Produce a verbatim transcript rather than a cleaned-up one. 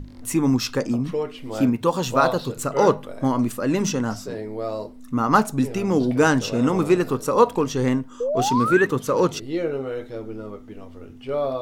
המאמצים המושקעים, כי מתוך השוואת התוצאות, או המפעלים שנעשו, מאמץ בלתי מאורגן שאינו מביא לתוצאות כלשהן, או שמביא לתוצאות ש...